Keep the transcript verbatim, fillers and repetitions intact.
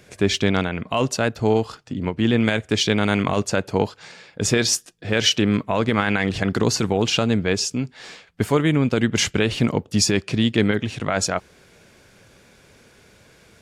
stehen an einem Allzeithoch, die Immobilienmärkte stehen an einem Allzeithoch. Es herrscht, herrscht im Allgemeinen eigentlich ein großer Wohlstand im Westen. Bevor wir nun darüber sprechen, ob diese Kriege möglicherweise auch